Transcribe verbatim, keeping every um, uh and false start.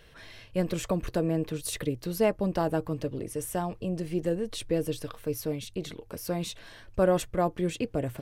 Entre os comportamentos descritos é apontada a contabilização indevida de despesas de refeições e deslocações para os próprios e para